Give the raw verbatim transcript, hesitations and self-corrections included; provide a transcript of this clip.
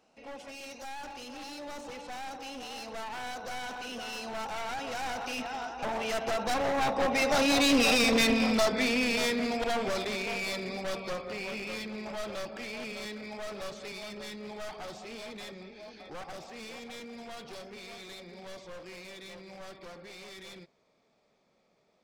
في ذاته وصفاته وعاداته وآياته أو يتبرك بغيره من نبي وولي وتقي ونقي ونصيب وحسين وحسين وجميل وصغير وكبير